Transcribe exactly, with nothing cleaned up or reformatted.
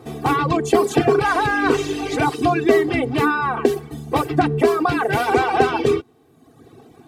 Получил вчера, шрапнули меня, вот так комара.